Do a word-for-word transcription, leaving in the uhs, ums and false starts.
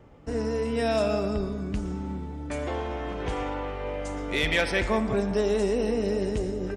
Y me hace comprender